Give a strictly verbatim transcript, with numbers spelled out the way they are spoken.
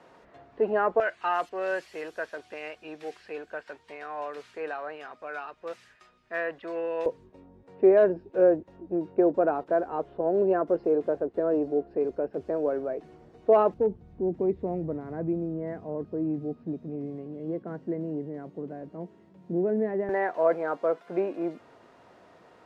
तो यहाँ पर आप सेल कर सकते हैं, ई बुक सेल कर सकते हैं और उसके अलावा यहाँ पर आप जो शेयर्स के ऊपर आकर आप सॉन्ग यहाँ पर सेल कर सकते हैं और ई बुक सेल कर सकते हैं वर्ल्ड वाइड। तो आपको को, कोई सॉन्ग बनाना भी नहीं है और कोई ई बुक्स लिखनी भी नहीं है। ये कहाँ से लेनी है ये मैं आपको बता देता हूँ। गूगल में आ जाना है और यहाँ पर फ्री ई